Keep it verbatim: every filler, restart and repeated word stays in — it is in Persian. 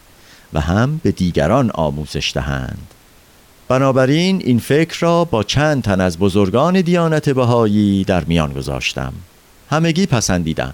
و هم به دیگران آموزش دهند. بنابراین این فکر را با چند تن از بزرگان دیانت بهایی در میان گذاشتم. همگی پسندیدند.